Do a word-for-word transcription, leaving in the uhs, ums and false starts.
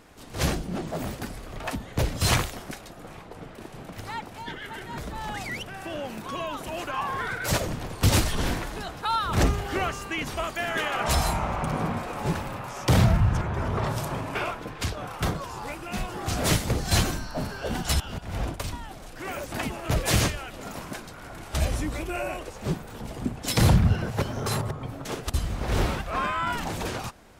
Form close order! Crush these barbarians! Crush these barbarians! As you command!